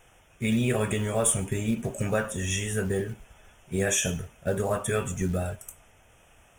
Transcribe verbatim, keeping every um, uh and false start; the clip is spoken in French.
Élie regagnera son pays pour combattre Jézabel et Achab, adorateurs du dieu Baal.